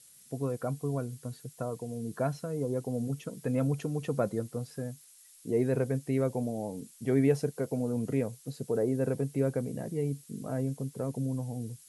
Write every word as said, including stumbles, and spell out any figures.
un poco de campo igual, entonces estaba como en mi casa y había como mucho, tenía mucho, mucho patio, entonces, y ahí de repente iba como, yo vivía cerca como de un río, entonces por ahí de repente iba a caminar y ahí, ahí encontraba como unos hongos.